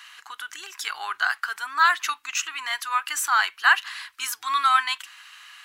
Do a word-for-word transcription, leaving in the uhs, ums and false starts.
dedikodu değil ki orada. Kadınlar çok güçlü bir network'e sahipler. Biz bunun örnek